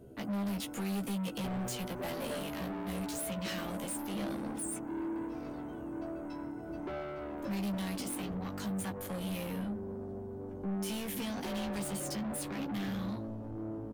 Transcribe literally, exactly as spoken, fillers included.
Acknowledge breathing into the belly and noticing how this feels. Really noticing what comes up for you. Do you feel any resistance right now?